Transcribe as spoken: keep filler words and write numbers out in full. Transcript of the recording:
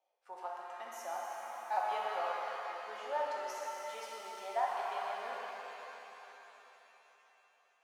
Vous votez trente-cinq. À bientôt. Bonjour à tous. Je suis Michaela et bienvenue